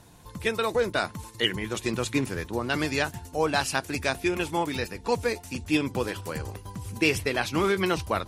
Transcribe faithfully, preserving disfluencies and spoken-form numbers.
¿Quién te lo cuenta? El mil doscientos quince de tu onda media o las aplicaciones móviles de COPE y Tiempo de Juego. Desde las nueve menos cuarto